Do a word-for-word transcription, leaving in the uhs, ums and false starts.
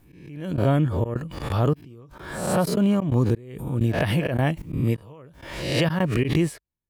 ᱛᱤᱱᱟᱹᱜ ᱜᱟᱱ ᱦᱚᱲ ᱵᱷᱟᱨᱚᱛᱤᱭᱚ ᱥᱟᱥᱚᱱᱤᱭᱟᱹ ᱢᱩᱫᱽᱨᱮ ᱩᱱᱤ ᱛᱟᱦᱮᱸ ᱠᱟᱱᱟᱭ ᱢᱤᱫ ᱦᱚᱲ ᱡᱟᱦᱟᱸᱭ ᱵᱨᱤᱴᱤᱥ